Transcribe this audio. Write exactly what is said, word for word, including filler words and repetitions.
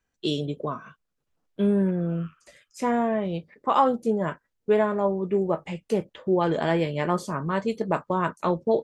เองดีกว่าอืมใช่เพราะเอาจริงๆอะเวลาเราดูแบบแพ็กเกจทัวร์หรืออะไรอย่างเงี้ยเราสามารถที่จะแบบว่าเอาพวก